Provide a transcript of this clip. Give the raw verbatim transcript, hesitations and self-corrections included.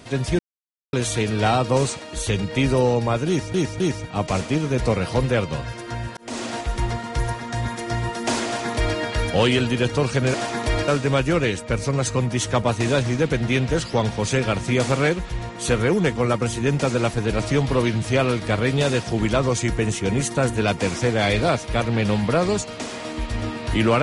en la A dos, sentido Madrid, a partir de Torrejón de Ardoz. Hoy el director general de Mayores, Personas con Discapacidad y Dependientes, Juan José García Ferrer, se reúne con la presidenta de la Federación Provincial Alcarreña de Jubilados y Pensionistas de la Tercera Edad, Carmen Hombrados, y lo hará